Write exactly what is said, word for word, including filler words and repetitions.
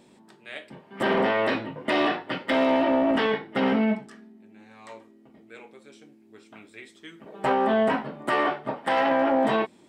neck. And now middle position, which means these two.